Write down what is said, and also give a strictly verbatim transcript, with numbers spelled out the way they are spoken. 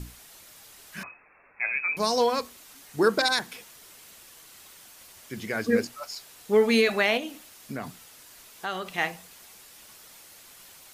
Follow up. We're back. Did you guys were, miss us? Were we away? No. Oh, okay.